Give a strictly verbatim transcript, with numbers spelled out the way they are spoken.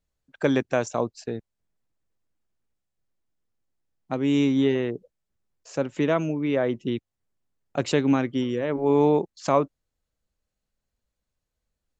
कर लेता है साउथ से। अभी ये सरफिरा मूवी आई थी, अक्षय कुमार की है वो। साउथ।